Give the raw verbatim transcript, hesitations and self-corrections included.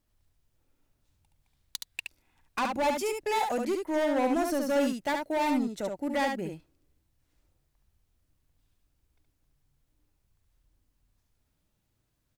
Abɔadzi kple odikrowo wɔ mɔzɔzɔ yi Takoa Nyitsɔkuɖagbe.